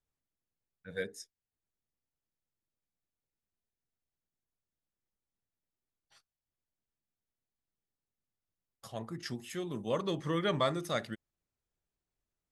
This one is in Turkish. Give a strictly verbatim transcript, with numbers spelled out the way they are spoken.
Evet. Kanka çok iyi olur. Bu arada o program ben de takip ediyorum.